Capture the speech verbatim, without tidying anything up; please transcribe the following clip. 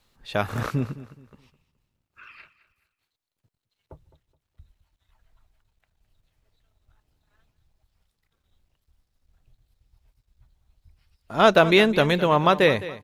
Ya. Ah, también, también toman mate.